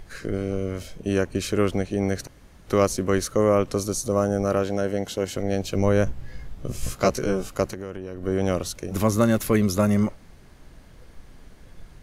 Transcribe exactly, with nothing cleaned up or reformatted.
i jakichś różnych innych sytuacji boiskowych, ale to zdecydowanie na razie największe osiągnięcie moje w, kate w kategorii jakby juniorskiej. Dwa zdania twoim zdaniem